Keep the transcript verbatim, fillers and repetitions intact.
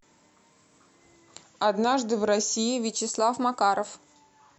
однажды в россии вячеслав макаров